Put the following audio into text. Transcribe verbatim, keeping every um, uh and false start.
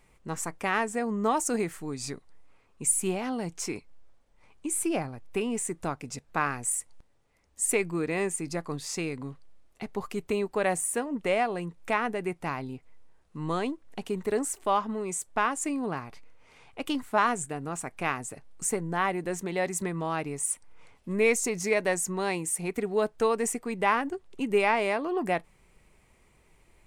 Nossa casa é o nosso refúgio. E se ela te... E se ela tem esse toque de paz, segurança e de aconchego, é porque tem o coração dela em cada detalhe. Mãe é quem transforma um espaço em um lar. É quem faz da nossa casa o cenário das melhores memórias. Neste Dia das Mães, retribua todo esse cuidado e dê a ela o lugar